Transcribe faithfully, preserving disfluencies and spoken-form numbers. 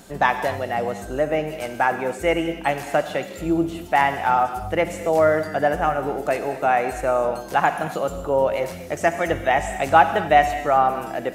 Back then when I was living in Baguio City, I'm such a huge fan of thrift stores. Madalas ako nag-uukay-ukay, so lahat ng suot ko is, except for the vest. I got the vest from the